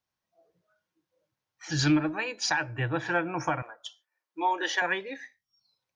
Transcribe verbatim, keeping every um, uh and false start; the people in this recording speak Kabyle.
Tzemreḍ ad iyi-d-tesɛeddiḍ afrar n ufermaj, ma ulac aɣilif?